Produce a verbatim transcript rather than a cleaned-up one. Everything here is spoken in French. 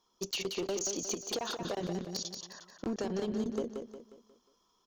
Et tu es de la cité carbamique ou d'un amide?